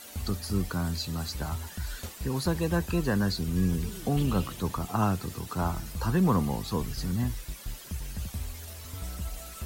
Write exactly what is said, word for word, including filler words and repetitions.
と痛感しました。で、お酒だけじゃなしに音楽とかアートとか食べ物もそうですよね。